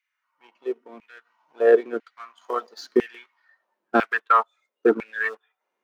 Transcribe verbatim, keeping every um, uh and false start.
weakly bonded, layering accounts for the scaly habit of the mineral.